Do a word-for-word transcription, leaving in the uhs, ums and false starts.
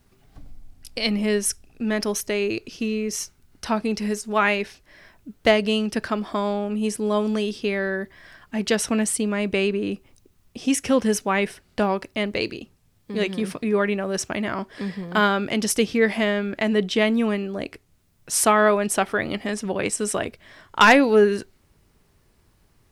in his mental state. He's talking to his wife, begging to come home. He's lonely here. I just want to see my baby. He's killed his wife, dog, and baby. Mm-hmm. Like, you you already know this by now. Mm-hmm. Um, and just to hear him and the genuine, like, sorrow and suffering in his voice is like, I was